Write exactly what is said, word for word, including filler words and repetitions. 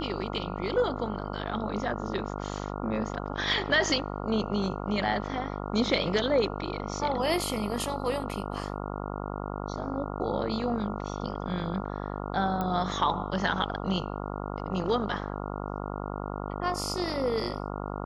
有一点娱乐功能的，然后我一下子就没有想到。那行，你你你来猜，你选一个类别先。那我也选一个生活用品吧。生活用品，嗯，呃，好，我想好了，你你问吧。它是